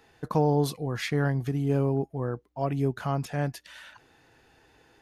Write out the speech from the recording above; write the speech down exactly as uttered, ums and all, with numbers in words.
articles or sharing video or audio content.